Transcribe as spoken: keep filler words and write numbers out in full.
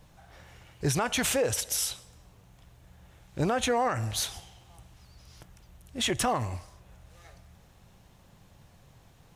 is not your fists, and not your arms. It's your tongue.